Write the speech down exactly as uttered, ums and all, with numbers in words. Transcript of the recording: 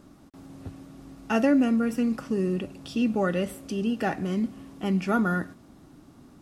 Other members include keyboardist Dee Dee Gutman and drummer